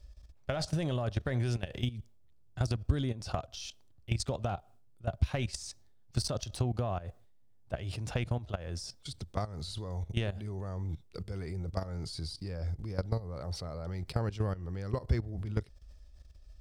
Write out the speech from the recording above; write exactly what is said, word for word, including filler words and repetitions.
But that's the thing Elijah brings, isn't it? He has a brilliant touch. He's got that that pace for such a tall guy that he can take on players. Just the balance as well. Yeah. The all-round ability and the balance is, yeah, we had none of that outside of that. I mean, Cameron Jerome, I mean, a lot of people will be looking